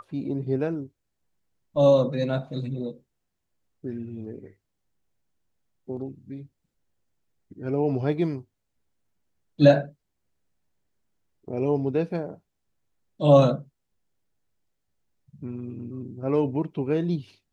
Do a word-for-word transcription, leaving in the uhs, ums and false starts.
في الهلال. اه بيلعب في الهلال. الأوروبي. هل هو مهاجم؟ لا. هل هو مدافع؟ اه. مم، هل هو برتغالي؟